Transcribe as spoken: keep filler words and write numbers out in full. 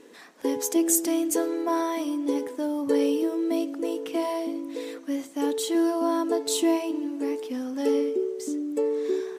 Lipstick stains on my neck, the way you make me care. Without you I'm a train wreck, your lips